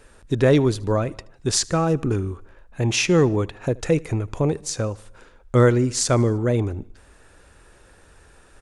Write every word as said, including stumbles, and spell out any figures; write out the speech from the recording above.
The day was bright, the sky blue, and Sherwood had taken upon itself early summer raiment.